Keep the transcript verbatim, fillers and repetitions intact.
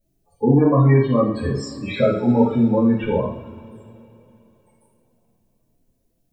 Und wir machen jetzt mal einen Test. Ich schalte um auf den Monitor.